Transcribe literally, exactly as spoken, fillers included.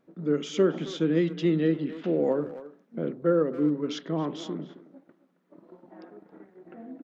the circus in eighteen eighty-four at Baraboo, Wisconsin.